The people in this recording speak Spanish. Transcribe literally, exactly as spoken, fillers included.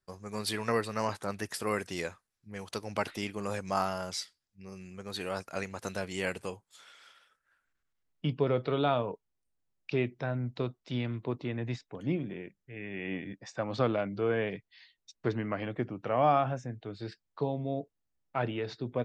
Me considero una persona bastante extrovertida. Me gusta compartir con los demás. no- Me considero a- alguien bastante abierto. Y por otro lado, ¿qué tanto tiempo tienes disponible? Eh, estamos hablando de, pues me imagino que tú trabajas, entonces, ¿cómo harías tú para